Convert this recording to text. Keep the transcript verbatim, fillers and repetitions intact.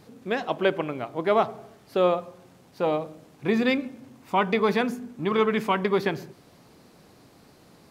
மே apply பண்ணுங்க ஓகேவா so so reasoning forty questions, numerical ability forty questions.